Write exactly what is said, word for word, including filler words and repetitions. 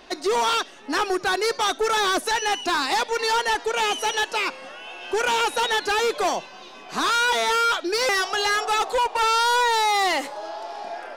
Jua na mutanipa kura ya seneta. Hebu nione kura ya seneta. Kura ya seneta iko. Haya, mimi mlango kubwa.